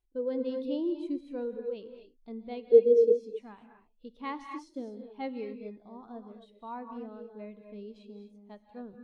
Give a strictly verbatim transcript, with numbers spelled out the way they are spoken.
But when they came to throw the weight, and begged Odysseus to try, he cast a stone heavier than all others far beyond where the Phaeacians had thrown.